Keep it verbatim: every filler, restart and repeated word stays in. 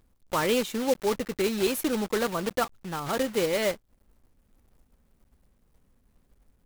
பழைய ஷூவை போட்டுக்கிட்டு ஏசி ரூமுக்குள்ள வந்துட்டான். நாறுதே.